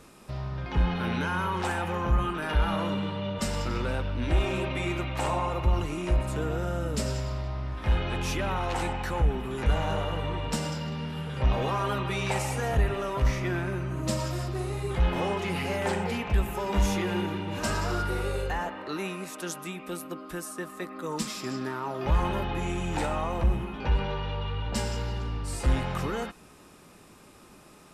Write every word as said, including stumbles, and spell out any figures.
And I'll never run out, so let me be the portable heater that y'all get cold without. I wanna be a steady lotion, hold your hair in deep devotion, at least as deep as the Pacific Ocean. I wanna be yours. Secret